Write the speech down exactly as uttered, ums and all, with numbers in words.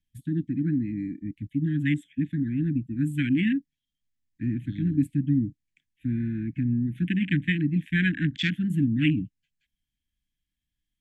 اصطادوا تقريبا، كان في نوع زي سلحفاه معينه بيتغذوا عليها، فكانوا بيصطادوه. فكان الفتره دي كان فيها اناديل فعلا، انا كنتش عارف انزل الميه.